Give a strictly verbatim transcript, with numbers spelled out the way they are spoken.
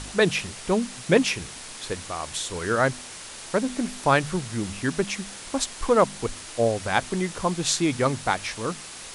Mention it. Don't mention it, said Bob Sawyer. I'm rather confined for room here, but you must put up with all that when you come to see a young bachelor.